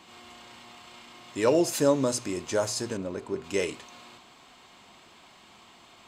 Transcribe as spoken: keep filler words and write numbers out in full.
The old film must be adjusted in the liquid gate.